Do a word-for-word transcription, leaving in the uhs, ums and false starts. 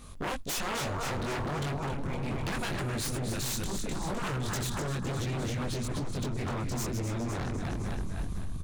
What child of the ordinary bringing heaven ever sees the stupid horrors described in the images put to the artist as a young man?